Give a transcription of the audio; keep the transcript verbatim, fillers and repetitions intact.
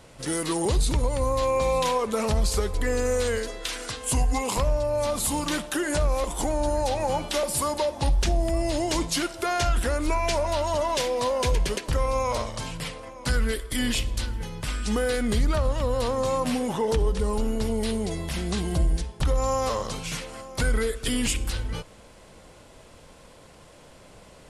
دروزو سكين صبغا صورك يا خون كسبب पूछ देख लो काश तेरे इश्क में नीलाम हो जाऊं काश तेरे इश्क